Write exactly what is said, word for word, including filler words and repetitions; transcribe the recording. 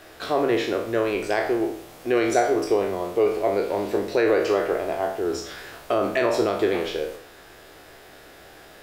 combination of knowing exactly knowing exactly what's going on, both on the on from playwright, director, and actors, um, and also not giving a shit.